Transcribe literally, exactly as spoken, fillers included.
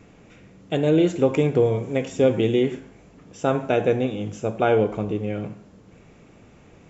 analysts looking to next year believe some tightening in supply will continue